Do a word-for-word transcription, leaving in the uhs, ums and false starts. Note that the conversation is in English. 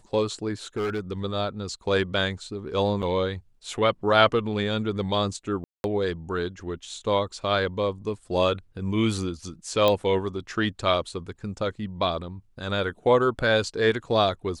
closely skirted the monotonous clay banks of Illinois, swept rapidly under the monster railway bridge which stalks high above the flood and loses itself over the treetops of the Kentucky bottom, and at a quarter past eight o'clock was